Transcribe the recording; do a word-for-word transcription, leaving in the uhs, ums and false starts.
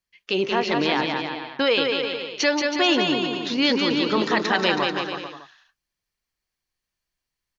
给他什么呀？对，真被你。注意注意，给我们看川贝吗？